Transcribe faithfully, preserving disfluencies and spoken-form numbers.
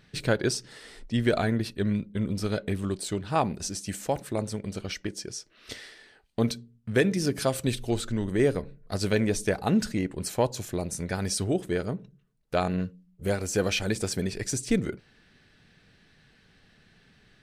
ist, die wir eigentlich im, in unserer Evolution haben. Es ist die Fortpflanzung unserer Spezies. Und wenn diese Kraft nicht groß genug wäre, also wenn jetzt der Antrieb, uns fortzupflanzen, gar nicht so hoch wäre, dann wäre es sehr wahrscheinlich, dass wir nicht existieren würden.